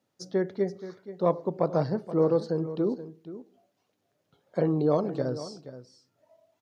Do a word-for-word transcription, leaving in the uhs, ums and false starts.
State के, तो आपको पता है fluorescent tube and neon gas.